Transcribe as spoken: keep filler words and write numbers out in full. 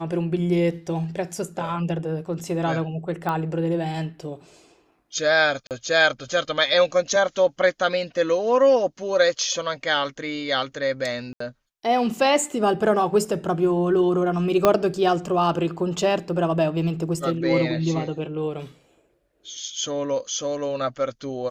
Ma per un biglietto, prezzo standard, considerato Eh, comunque il calibro dell'evento. certo, certo, certo, ma è un concerto prettamente loro oppure ci sono anche altri, altre band? È un festival, però no, questo è proprio loro. Ora non mi ricordo chi altro apre il concerto, però vabbè, ovviamente questo è Va il loro, bene, quindi sì. vado per loro. Solo, solo un'apertura.